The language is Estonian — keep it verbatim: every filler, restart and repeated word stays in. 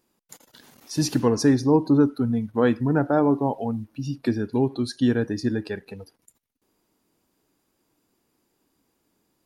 Siiski pole seis lootusetu ning vaid mõne päevaga on pisikesed lootuskiired esile kerkinud.